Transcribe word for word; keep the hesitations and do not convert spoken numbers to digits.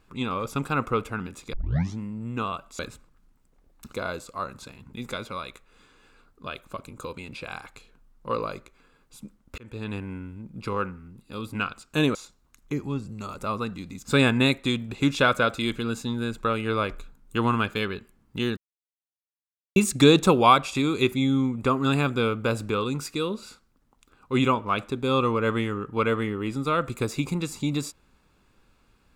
you know, some kind of pro tournament together. It's nuts. Guys, guys are insane. These guys are like, like fucking Kobe and Shaq, or like Pippen and Jordan. It was nuts. Anyways, it was nuts. I was like, dude, these. So yeah, Nick, dude, huge shouts out to you if you're listening to this, bro. You're like, you're one of my favorite. You're. He's good to watch too if you don't really have the best building skills, or you don't like to build, or whatever your whatever your reasons are, because he can just he just.